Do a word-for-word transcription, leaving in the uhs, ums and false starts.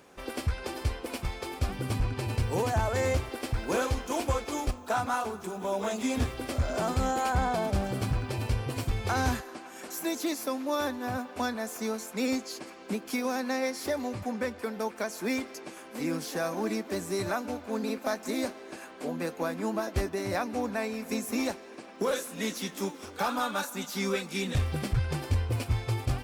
Oya we, we utumbo tu kama utumbo mwengine. Ah, ah, snitch so mwana, mwana sio snitch. Nikiwa na heshemu kumbe kiondoka sweet. Ndio shauri penzi langu kunipatia, kumbe kwa nyumba bebe yangu naivizia. We snitch tu kama masnitchi wengine.